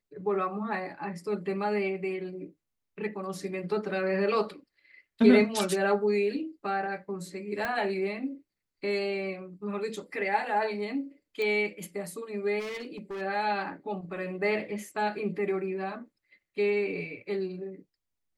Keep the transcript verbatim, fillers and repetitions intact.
volvamos a, a esto, el tema de, del reconocimiento a través del otro. Quieren uh-huh. moldear a Will para conseguir a alguien, eh, mejor dicho, crear a alguien que esté a su nivel y pueda comprender esta interioridad que el,